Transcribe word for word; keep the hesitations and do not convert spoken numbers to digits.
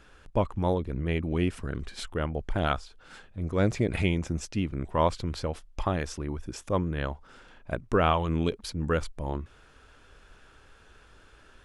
Buck Mulligan made way for him to scramble past, and glancing at Haines and Stephen, crossed himself piously with his thumbnail at brow and lips and breastbone.